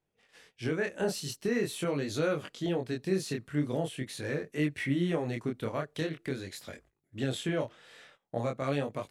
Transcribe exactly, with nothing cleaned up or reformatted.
Je vais insister sur les œuvres qui ont été ses plus grands succès, et puis on écoutera quelques extraits. Bien sûr, on va parler en particulier